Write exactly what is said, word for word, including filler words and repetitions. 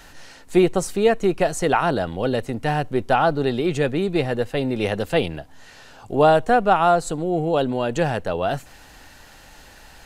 في تصفيات كأس العالم والتي انتهت بالتعادل الإيجابي بهدفين لهدفين. وتابع سموه المواجهة وأثناء